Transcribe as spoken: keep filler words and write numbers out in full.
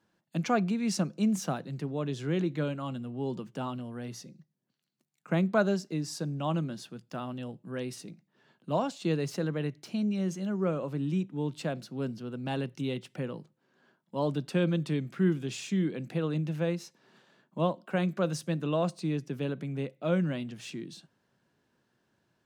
and try give you some insight into what is really going on in the world of downhill racing. Crank Brothers is synonymous with downhill racing. Last year they celebrated ten years in a row of elite world champs wins with a Mallet D H pedal. While determined to improve the shoe and pedal interface, well, Crank Brothers spent the last two years developing their own range of shoes.